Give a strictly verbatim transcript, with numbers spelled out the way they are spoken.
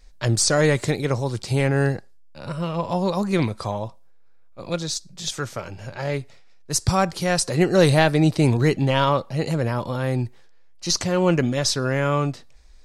I'm sorry I couldn't get a hold of Tanner. Uh, I'll, I'll give him a call. Well, just just for fun. I this podcast, I didn't really have anything written out. I didn't have an outline. Just kind of wanted to mess around.